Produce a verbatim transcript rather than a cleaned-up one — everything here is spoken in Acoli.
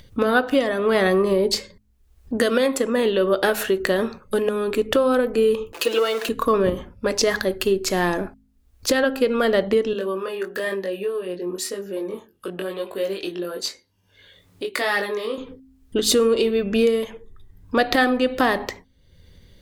Mwaka pyera ang'wen ang'ech, gamente ma i lobo Afrika onwongo gitorogi ki lweny kikome macake ki caro. Calo kit ma ladit lobo ma Uganda Yoweri Museveni odonjo kwede i loch. I kare ni, lucung i wi biye ma tamgi pat